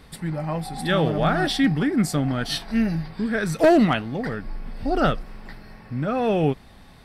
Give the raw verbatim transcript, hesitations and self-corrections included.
Be the house is Yo, why is she bleeding so much? Mm. Who has? Oh my lord! Hold up! No.